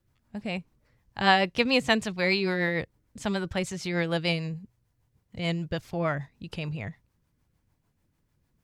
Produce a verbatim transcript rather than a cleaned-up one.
Okay. Uh, give me a sense of where you were, some of the places you were living in before you came here.